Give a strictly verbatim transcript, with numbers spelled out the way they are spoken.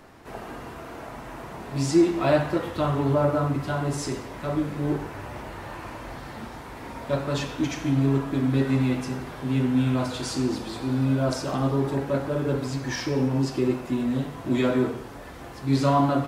bizi ayakta tutan ruhlardan bir tanesi. Tabii bu yaklaşık üç bin yıllık bir medeniyetin bir mirasçısıyız biz. Bu mirası, Anadolu toprakları da bizi güçlü olmamız gerektiğini uyarıyor. Bir zamanlar